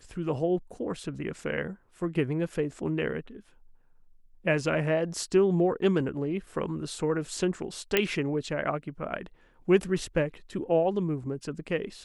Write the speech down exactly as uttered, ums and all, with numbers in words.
through the whole course of the affair for giving a faithful narrative, as I had still more eminently from the sort of central station which I occupied, with respect to all the movements of the case.